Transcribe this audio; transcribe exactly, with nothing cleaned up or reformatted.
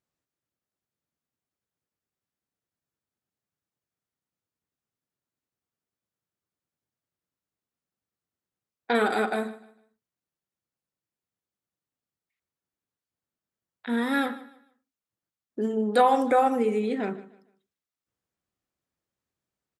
Ờ, ờ, ờ. À. Ừm, đom đom gì gì ấy hả?